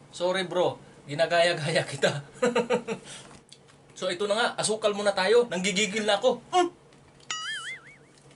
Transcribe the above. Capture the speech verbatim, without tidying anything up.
Sorry bro, ginagaya-gaya kita. So ito na nga, asukal muna tayo. Nanggigigil na ako. Mm.